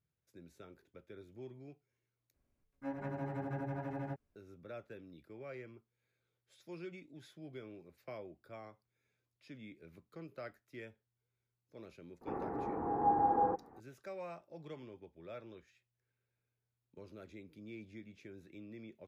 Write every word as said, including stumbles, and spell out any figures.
Sankt Petersburgu z bratem Mikołajem stworzyli usługę V K, czyli w kontakcie, po naszemu w kontakcie. Zyskała ogromną popularność. Można dzięki niej dzielić się z innymi